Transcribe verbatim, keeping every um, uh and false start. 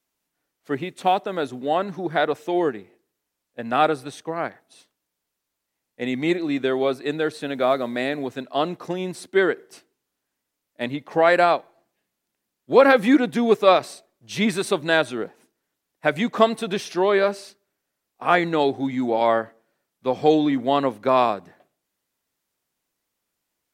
For he taught them as one who had authority, and not as the scribes. And immediately there was in their synagogue a man with an unclean spirit, and he cried out, "What have you to do with us, Jesus of Nazareth? Have you come to destroy us? I know who you are, the Holy One of God."